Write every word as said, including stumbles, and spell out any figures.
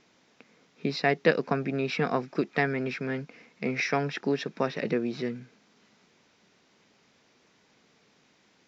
he cited A combination of good time management and strong school support as the reasons